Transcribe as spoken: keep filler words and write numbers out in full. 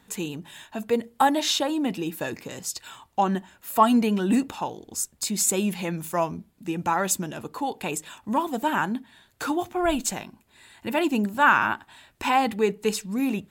team have been unashamedly focused on finding loopholes to save him from the embarrassment of a court case rather than cooperating. And if anything, that, paired with this really